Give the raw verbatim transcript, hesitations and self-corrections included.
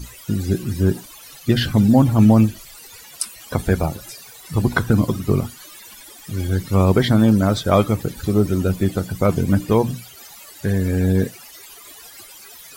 זה, זה, יש המון המון קפה בארץ, תרבות קפה מאוד גדולה. וכבר הרבה שנים מאז שהארקאפ התחילו את זה, לדעתי את הקפה באמת טוב.